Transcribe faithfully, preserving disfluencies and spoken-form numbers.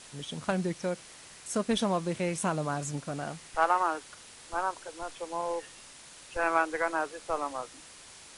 میشیم. خانم دکتر صبح شما بخیر، سلام عرض میکنم. سلام عرض منم خدمت شما و شنوندگان عزیز سلام عرض میکنم.